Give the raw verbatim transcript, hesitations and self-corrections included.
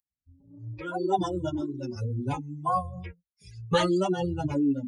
Malla malla malla malla malla malla malla malla